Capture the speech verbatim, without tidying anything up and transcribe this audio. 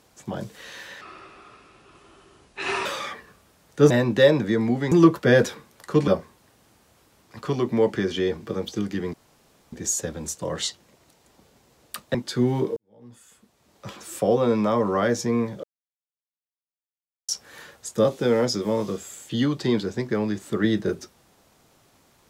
of mine. And then we're moving. Look bad. Could look, could look more P S G, but I'm still giving this seven stars. And two, one fallen and now rising. Stade de Reims is one of the few teams, I think there are only three, that